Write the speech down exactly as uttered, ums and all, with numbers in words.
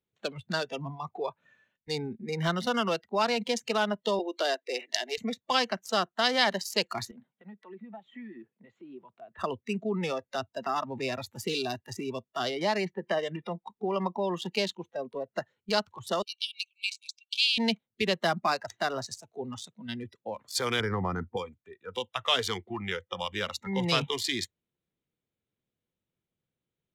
tämmöistä näytelmän makua, niin, niin hän on sanonut, että kun arjen keskellä aina touhutaan ja tehdään, niin esimerkiksi paikat saattaa jäädä sekaisin. Ja nyt oli hyvä syy ne siivota, että haluttiin kunnioittaa tätä arvovierasta sillä, että siivottaa ja järjestetään. Ja nyt on kuulemma koulussa keskusteltu, että jatkossa otetaan niistä kiinni, pidetään paikat tällaisessa kunnossa kuin ne nyt on. Se on erinomainen pointti. Ja totta kai se on kunnioittavaa vierasta kohtaan, niin. Että on siistiä.